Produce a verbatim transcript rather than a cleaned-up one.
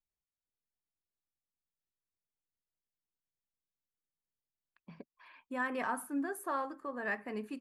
Yani aslında sağlık olarak hani